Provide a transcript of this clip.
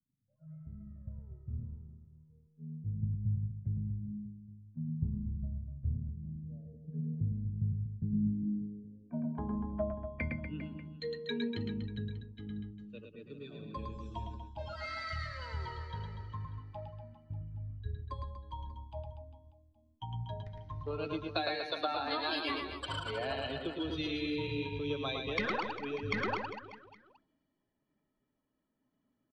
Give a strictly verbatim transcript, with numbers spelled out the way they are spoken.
So, nandito tayo sa bahay natin. Ayan, ito po si Kuya Michael. Kuya Michael.